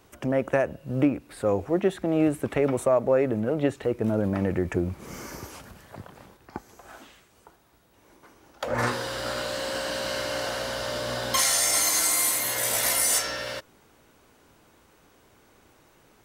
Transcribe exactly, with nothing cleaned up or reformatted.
to make that deep. So we're just going to use the table saw blade, and it'll just take another minute or two.